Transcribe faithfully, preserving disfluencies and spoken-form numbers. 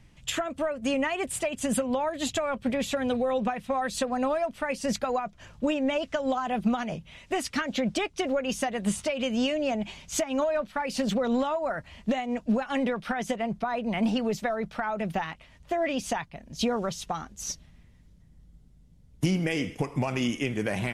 Trump wrote, the United States is the largest oil producer in the world by far, so when oil prices go up, we make a lot of money. This contradicted what he said at the State of the Union, saying oil prices were lower than under President Biden, and he was very proud of that. thirty seconds, your response. He may put money into the hands